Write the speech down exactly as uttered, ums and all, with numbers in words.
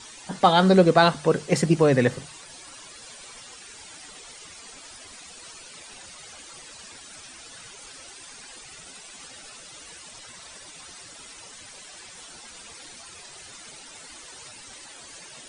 estás pagando lo que pagas por ese tipo de teléfono.